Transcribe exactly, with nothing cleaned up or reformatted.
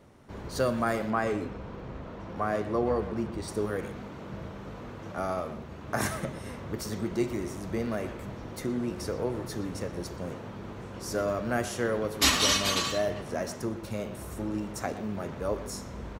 So my my my lower oblique is still hurting, um, which is ridiculous. It's been like two weeks or over two weeks at this point. So I'm not sure what's really going on with that, because I still can't fully tighten my belts.